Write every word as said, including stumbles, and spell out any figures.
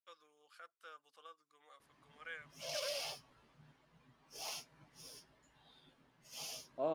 وخدت بطولات الجم في الجمهورية قبل كده؟ آه،